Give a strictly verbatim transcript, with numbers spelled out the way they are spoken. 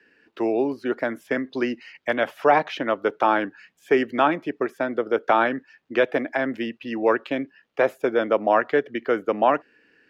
tools, you can simply, in a fraction of the time, save ninety percent of the time, get an M V P working, tested in the market, because the market